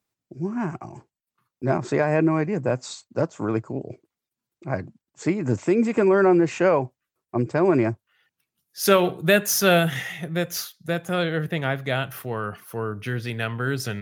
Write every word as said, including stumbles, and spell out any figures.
Wow. Now, see, I had no idea. That's that's really cool. I see the things you can learn on this show. I'm telling you. So that's uh, that's that's everything I've got for for jersey numbers, and